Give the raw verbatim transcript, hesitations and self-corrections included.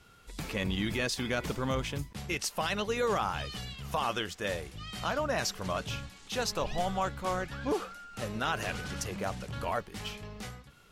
Can you guess who got the promotion? It's finally arrived. Father's Day. I don't ask for much. Just a Hallmark card whew, and not having to take out the garbage.